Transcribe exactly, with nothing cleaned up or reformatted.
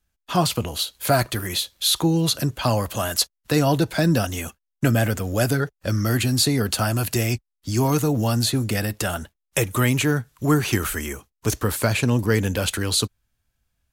Hospitals, factories, schools, and power plants, they all depend on you. No matter the weather, emergency, or time of day, you're the ones who get it done. At Grainger, we're here for you with professional-grade industrial support.